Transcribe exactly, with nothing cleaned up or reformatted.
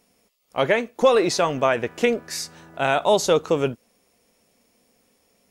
Okay, quality song by The Kinks, uh, also covered